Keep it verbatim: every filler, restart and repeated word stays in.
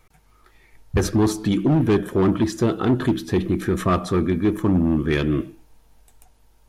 Es muss die umweltfreundlichste Antriebstechnik für Fahrzeuge gefunden werden.